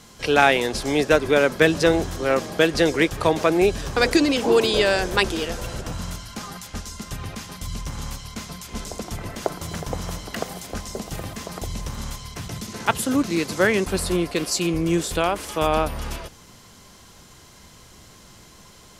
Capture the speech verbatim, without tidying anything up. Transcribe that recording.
Clients means that we are a Belgian, we are a Belgian Greek company. Maar wij kunnen hier gewoon niet uh, mankeren. Absolutely, it's very interesting. You can see new stuff. Uh,